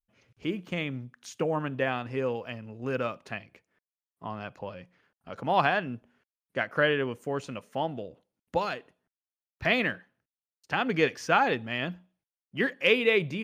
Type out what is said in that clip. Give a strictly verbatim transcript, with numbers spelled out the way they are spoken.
He came storming downhill and lit up Tank on that play. Uh, Kamal Hadden got credited with forcing a fumble, but Painter, it's time to get excited, man. Your eight A